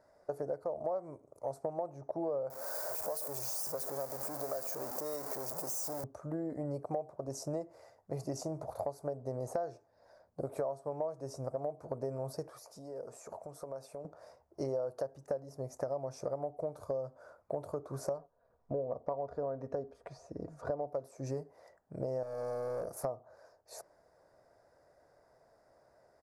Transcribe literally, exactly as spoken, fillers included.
Tout à fait d'accord. Moi, en ce moment, du coup, euh, je pense que c'est parce que j'ai un peu plus de maturité et que je dessine plus uniquement pour dessiner, mais je dessine pour transmettre des messages. Donc euh, en ce moment, je dessine vraiment pour dénoncer tout ce qui est euh, surconsommation et euh, capitalisme, et cetera. Moi, je suis vraiment contre, euh, contre tout ça. Bon, on va pas rentrer dans les détails puisque c'est vraiment pas le sujet, mais enfin... Euh,